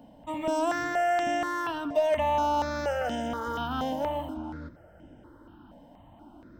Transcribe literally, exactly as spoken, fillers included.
बड़ा